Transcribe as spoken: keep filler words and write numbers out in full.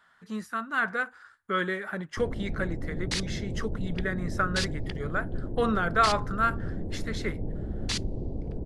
insanlar da böyle hani çok iyi kaliteli, bu işi çok iyi bilen insanları getiriyorlar. Onlar da altına işte şey